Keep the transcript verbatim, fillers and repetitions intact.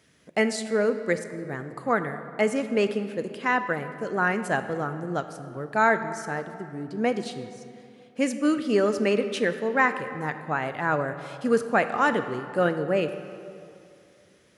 and strode briskly round the corner, as if making for the cab rank that lines up along the Luxembourg Gardens side of the Rue de Médicis. His boot heels made a cheerful racket in that quiet hour. He was quite audibly going away